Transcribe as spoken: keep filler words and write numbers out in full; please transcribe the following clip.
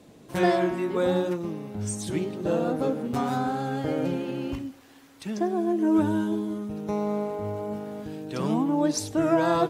Fare thee well, sweet love of mine. Turn around, don't whisper out